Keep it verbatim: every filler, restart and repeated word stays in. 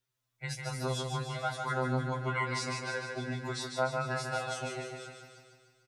Estas dos últimas fueron muy populares entre el público hispano de Estados Unidos.